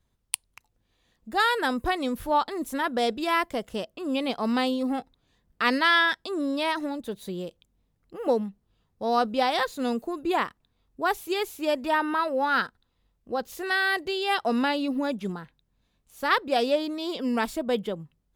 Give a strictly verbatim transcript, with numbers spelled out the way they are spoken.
Ghana mpanimfoɔ ntena baabiara kɛkɛ nnwene ɔman yi ho anaa nyɛ ho ntotoyɛ. Mmom, wɔwɔ beaeɛ sononko bi a wɔasiesie de ama wɔn a wɔtena de yɛ ɔman yi ho adwuma. Saa beaeɛ yi ne mmarahyɛbadwam.